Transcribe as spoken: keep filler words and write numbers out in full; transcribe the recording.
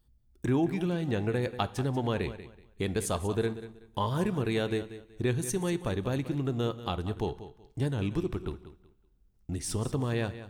രോഗികളായ ഞങ്ങളുടെ അച്ഛനമ്മമാരെ എന്റെ സഹോദരൻ ആരും അറിയാതെ രഹസ്യമായി പരിപാലിക്കുന്നുണ്ടെന്ന് അറിഞ്ഞപ്പോ ഞാൻ അത്ഭുതപ്പെട്ടു. നിസ്വാർത്ഥമായ